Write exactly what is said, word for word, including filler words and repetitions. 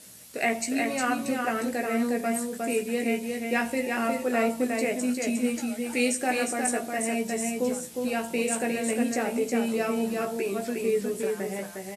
तो एक्चुअली में आप जो प्लान कर रहे हैं बस फेलियर है या फिर आपको लाइफ में कुछ ऐसी चीज़ें फेस करना पड़ सकता है जिसको या फेस करना नहीं चाहते या वो बहुत पेनफुल फेज हो सकता है।